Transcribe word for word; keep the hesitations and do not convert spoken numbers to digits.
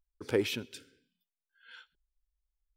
You're patient.